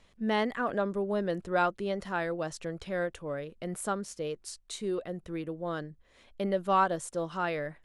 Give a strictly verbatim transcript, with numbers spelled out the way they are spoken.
Men outnumber women throughout the entire Western Territory, in some states two and three to one, in Nevada still higher.